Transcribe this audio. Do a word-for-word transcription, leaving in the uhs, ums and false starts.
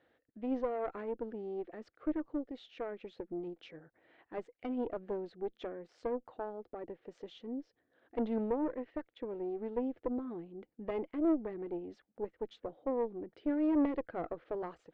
These are, I believe, as critical discharges of nature as any of those which are so called by the physicians, and do more effectually relieve the mind than any remedies with which the whole materia medica of philosophy